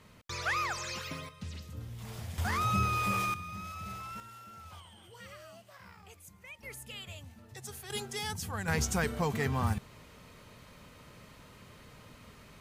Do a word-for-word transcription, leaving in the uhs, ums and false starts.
Wow! It's figure skating! It's a fitting dance for an Ice-type Pokémon.